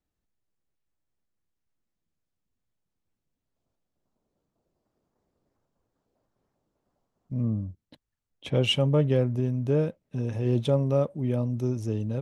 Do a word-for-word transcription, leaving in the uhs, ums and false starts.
Hmm. Çarşamba geldiğinde e, heyecanla uyandı Zeynep.